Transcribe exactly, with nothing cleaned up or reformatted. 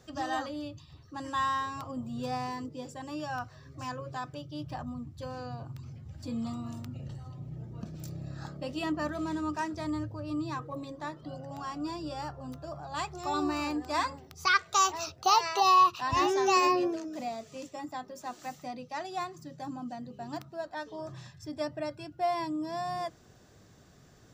Balali menang undian biasanya ya melu tapi ki gak muncul jeneng. Bagi yang baru menemukan channelku ini, aku minta dukungannya ya untuk like, komen, dan subscribe. Karena subscribe itu gratis dan satu subscribe dari kalian sudah membantu banget buat aku, sudah berarti banget.